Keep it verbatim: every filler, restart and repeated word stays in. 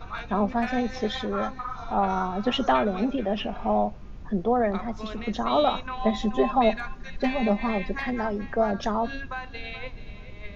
然后发现其实，呃，就是到年底的时候，很多人他其实不招了，但是最后最后的话，我就看到一个招